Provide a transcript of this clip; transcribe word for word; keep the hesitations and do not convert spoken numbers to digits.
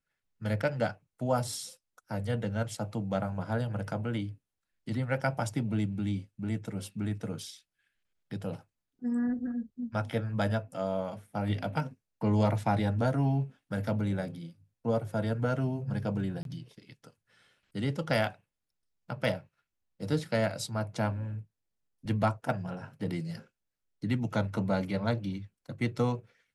Mereka nggak puas hanya dengan satu barang mahal yang mereka beli. Jadi mereka pasti beli-beli, beli terus, beli terus, gitu loh. Hmm. Makin banyak uh, vari apa keluar varian baru, mereka beli lagi. Keluar varian baru, mereka beli lagi, kayak gitu. Jadi itu kayak apa ya? Itu kayak semacam jebakan malah jadinya. Jadi bukan kebahagiaan lagi, tapi itu